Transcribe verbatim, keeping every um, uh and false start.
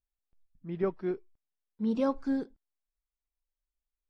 魅力、魅力。